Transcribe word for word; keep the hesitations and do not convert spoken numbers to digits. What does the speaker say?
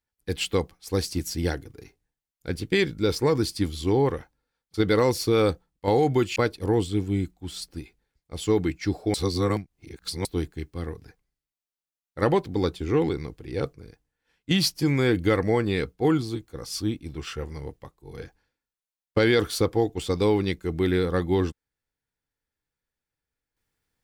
Это чтоб сластиться ягодой. А теперь для сладости взора собирался пообочпать розовые кусты, особый чухон с озором и стойкой породы. Работа была тяжелая, но приятная. Истинная гармония пользы, красы и душевного покоя. Поверх сапог у садовника были рогожи.